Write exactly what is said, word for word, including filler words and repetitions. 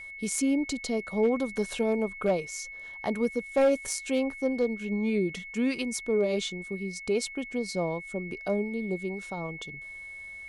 He seemed to take hold of the throne of grace, and with a faith strengthened and renewed, drew inspiration for his desperate resolve from the only living fountain.